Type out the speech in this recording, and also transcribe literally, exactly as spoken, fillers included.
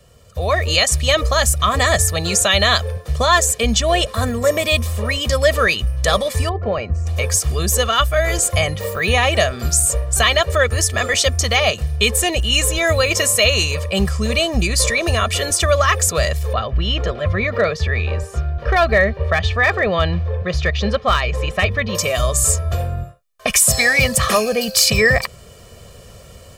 Or E S P N Plus on us when you sign up. Plus, enjoy unlimited free delivery, double fuel points, exclusive offers, and free items. Sign up for a Boost membership today. It's an easier way to save, including new streaming options to relax with while we deliver your groceries. Kroger, fresh for everyone. Restrictions apply. See site for details. Experience holiday cheer